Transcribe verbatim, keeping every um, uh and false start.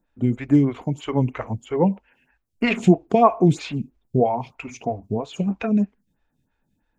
de vidéos de trente secondes, quarante secondes. Il ne faut pas aussi croire tout ce qu'on voit sur Internet.